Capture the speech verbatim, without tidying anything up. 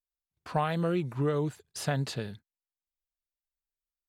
Primary Growth Center.